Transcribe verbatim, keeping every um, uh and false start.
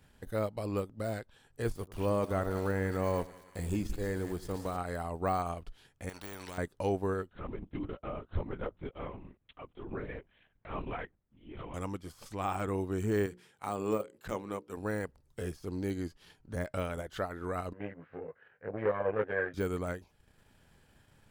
Pick up, I look back, it's a plug I done ran off, and he's standing with somebody I robbed, and then like over coming through the uh, coming up the um up the ramp, I'm like, yo, and I'm gonna just slide over here. I look coming up the ramp at some niggas that uh that tried to rob me before, and we all look at each other like,